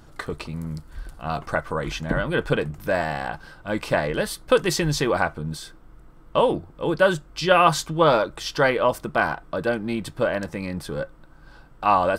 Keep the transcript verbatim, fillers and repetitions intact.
cooking uh, preparation area. I'm going to put it there. Okay, let's put this in and see what happens. Oh, oh, it does just work straight off the bat. I don't need to put anything into it. Ah, oh, that's